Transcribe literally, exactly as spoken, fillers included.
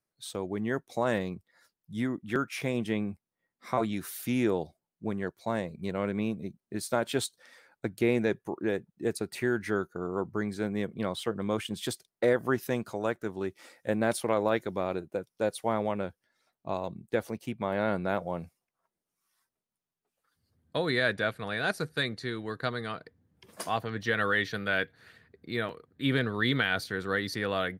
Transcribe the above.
So when you're playing, you you're changing how you feel when you're playing. You know what I mean? It, it's not just a game that, that it's a tearjerker or brings in the, you know, certain emotions, just everything collectively. And that's what I like about it. That that's why I want to um, definitely keep my eye on that one. Oh yeah, definitely. And that's the thing too. We're coming on, off of a generation that, you know, even remasters, right? You see a lot of